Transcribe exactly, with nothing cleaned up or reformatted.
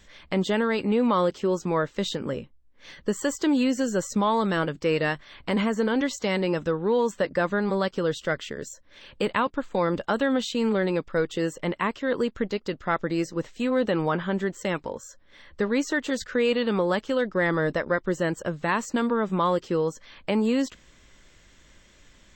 and generate new molecules more efficiently. The system uses a small amount of data and has an understanding of the rules that govern molecular structures. It outperformed other machine learning approaches and accurately predicted properties with fewer than one hundred samples. The researchers created a molecular grammar that represents a vast number of molecules and used